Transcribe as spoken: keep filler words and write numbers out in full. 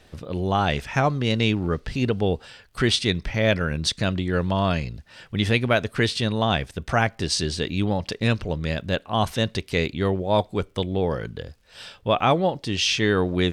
life? How many repeatable Christian patterns come to your mind when you think about the Christian life, the practices that you want to implement that authenticate your walk with the Lord? Well, I want to share with